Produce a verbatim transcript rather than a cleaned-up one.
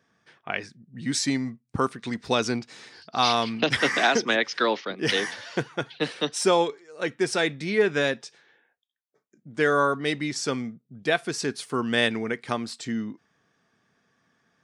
I, you seem perfectly pleasant. Um, Ask my ex-girlfriend, Dave. So like this idea that there are maybe some deficits for men when it comes to